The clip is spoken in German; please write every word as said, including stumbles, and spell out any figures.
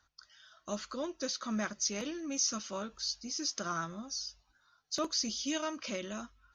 Aufgrund des kommerziellen Misserfolgs dieses Dramas zog sich Hiram Keller